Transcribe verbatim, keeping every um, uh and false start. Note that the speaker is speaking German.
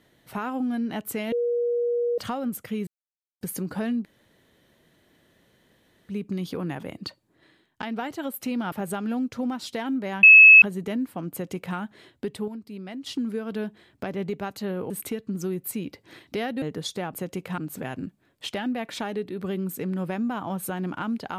Erfahrungen erzählt. Vertrauenskrise bis zum Köln blieb nicht unerwähnt. Ein weiteres Thema Versammlung: Thomas Sternberg, Präsident vom Z D K, betont die Menschenwürde bei der Debatte um assistierten Suizid. Der des Sterb Z D Ks werden. Sternberg scheidet übrigens im November aus seinem Amt aus.